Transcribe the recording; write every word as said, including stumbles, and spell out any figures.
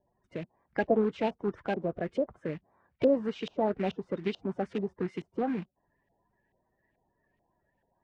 которые участвуют в кардиопротекции, то есть защищают нашу сердечно-сосудистую систему,